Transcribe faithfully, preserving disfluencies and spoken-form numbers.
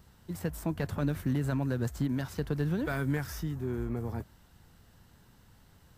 mille sept cent quatre-vingt-neuf Les Amants de la Bastille. Merci à toi d'être venu. Bah, merci de m'avoir accueilli.